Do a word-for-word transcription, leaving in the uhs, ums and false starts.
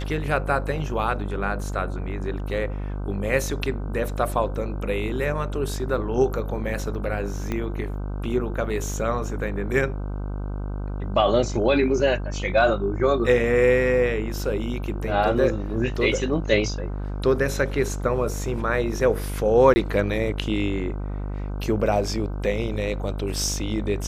que ele já está até enjoado de lá dos Estados Unidos. Ele quer... O Messi, o que deve estar tá faltando para ele é uma torcida louca como essa do Brasil, que pira o cabeção, você tá entendendo? Que balança o ônibus, né? A chegada do jogo. É, isso aí, que tem ah, toda... No, no toda, esse não tem isso aí. Toda essa questão, assim, mais eufórica, né? Que, que o Brasil tem, né? Com a torcida, etcétera.